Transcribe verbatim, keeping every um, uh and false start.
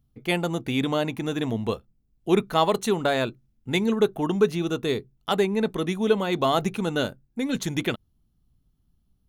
ക്കേണ്ടെന്ന് തീരുമാനിക്കുന്നതിന് മുമ്പ് ഒരു കവർച്ചയുണ്ടായാൽ നിങ്ങളുടെ കുടുംബജീവിതത്തെ അതെങ്ങനെ പ്രതികൂലമായി ബാധിക്കുമെന്ന് നിങ്ങൾ ചിന്തിക്കണം.